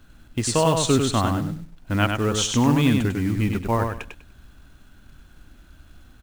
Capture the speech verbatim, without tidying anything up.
He saw Sir Simon, and after a stormy interview he departed.